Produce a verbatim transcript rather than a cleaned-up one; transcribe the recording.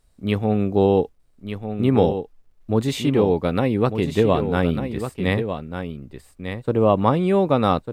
日本語にも文字資料がないわけではないんですね。それは万葉仮名